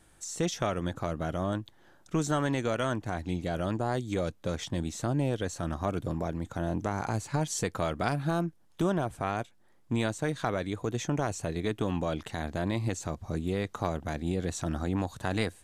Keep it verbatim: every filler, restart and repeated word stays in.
سه چهارم کاربران، روزنامه نگاران، تحلیلگران و یادداشت نویسان رسانه ها رو دنبال می کنند و از هر سه کاربر هم دو نفر نیازهای خبری خودشون رو از طریق دنبال کردن حساب‌های کاربری رسانه‌های مختلف